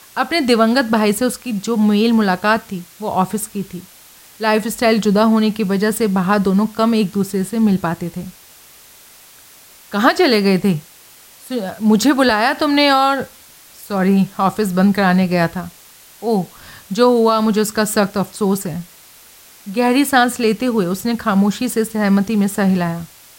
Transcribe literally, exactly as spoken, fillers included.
अपने दिवंगत भाई से उसकी जो मेल मुलाकात थी वो ऑफिस की थी। लाइफस्टाइल जुदा होने की वजह से बाहर दोनों कम एक दूसरे से मिल पाते थे। कहाँ चले गए थे? मुझे बुलाया तुमने और सॉरी ऑफिस बंद कराने गया था। ओह, जो हुआ मुझे उसका सख्त अफसोस है। गहरी सांस लेते हुए उसने खामोशी से सहमति में सर हिलाया।